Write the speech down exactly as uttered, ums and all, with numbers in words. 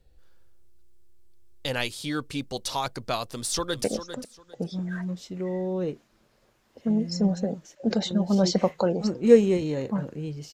and I hear people talk about them sort of sort of sort of 面白い。すみません。私の話ばっかりでした。いやいやいや、いいです。